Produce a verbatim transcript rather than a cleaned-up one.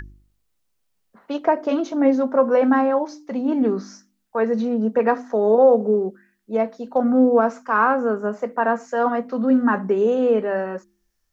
Fica quente, mas o problema é os trilhos, coisa de, de pegar fogo. E aqui, como as casas, a separação é tudo em madeiras,